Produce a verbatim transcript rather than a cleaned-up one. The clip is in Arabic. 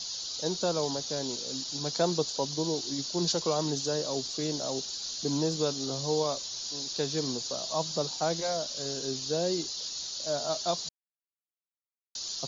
انت لو مكاني، المكان بتفضله يكون شكله عامل ازاي او فين؟ او بالنسبة اللي هو كجيم، فافضل حاجة اه، ازاي اه، افضل